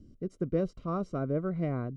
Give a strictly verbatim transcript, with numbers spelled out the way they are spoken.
It's the best toss I've ever had.